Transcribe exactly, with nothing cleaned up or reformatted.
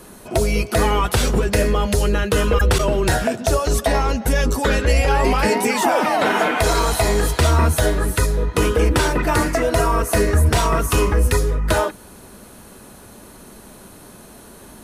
We caught, well them a moan and them a groan. Just can't take away the almighty crown. Losses, losses, wicked man count your losses, losses.